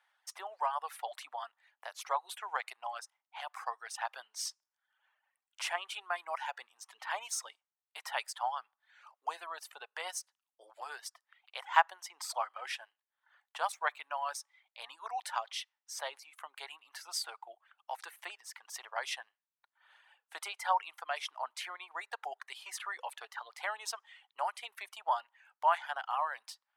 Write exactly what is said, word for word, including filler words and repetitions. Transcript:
still rather faulty one that struggles to recognise how progress happens. Changing may not happen instantaneously, it takes time. Whether it's for the best or worst, it happens in slow motion. Just recognise any little touch saves you from getting into the circle of defeatist consideration. For detailed information on tyranny, read the book The History of Totalitarianism, nineteen fifty-one, by Hannah Arendt.